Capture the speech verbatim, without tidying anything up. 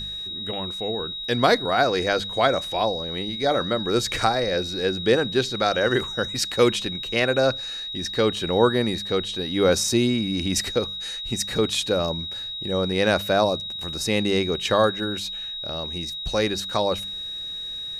going forward. And Mike Riley has quite a following. I mean, you got to remember, this guy has, has been just about everywhere. He's coached in Canada. He's coached in Oregon. He's coached at U S C. He's co- he's coached, um, you know, in the N F L for the San Diego Chargers. Um, he's played his college